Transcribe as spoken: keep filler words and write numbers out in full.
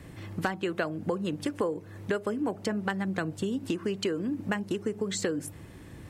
và điều động bổ nhiệm chức vụ đối với một trăm ba mươi lăm đồng chí chỉ huy trưởng Ban Chỉ huy Quân sự